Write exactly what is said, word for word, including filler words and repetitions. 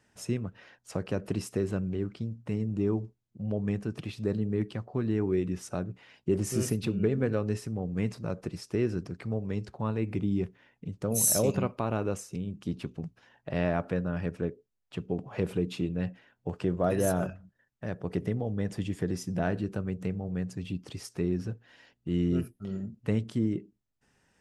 cima, só que a tristeza meio que entendeu o momento triste dele e meio que acolheu ele, sabe? E ele se sentiu bem Uhum. melhor nesse momento da tristeza do que o momento com alegria. Então, é outra Sim. parada assim que, tipo, é a pena refle- tipo, refletir, né? Porque vale a. Exato. É, porque tem momentos de felicidade e também tem momentos de tristeza. E Uhum. tem que